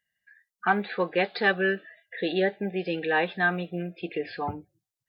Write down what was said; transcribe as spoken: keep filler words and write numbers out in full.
Unforgettable kreierten sie den gleichnamigen Titelsong.